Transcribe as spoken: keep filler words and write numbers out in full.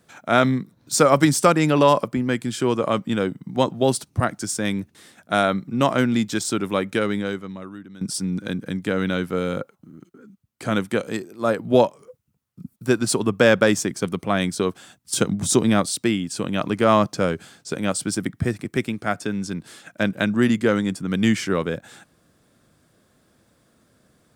Um, so I've been studying a lot. I've been making sure that I've, you know, whilst practicing, um, not only just sort of like going over my rudiments and, and, and going over kind of go, like what the, the sort of the bare basics of the playing, sort of sorting out speed, sorting out legato, sorting out specific pick, picking patterns, and, and, and really going into the minutiae of it.